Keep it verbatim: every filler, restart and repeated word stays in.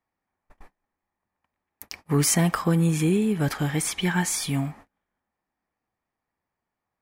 Vous synchronisez votre respiration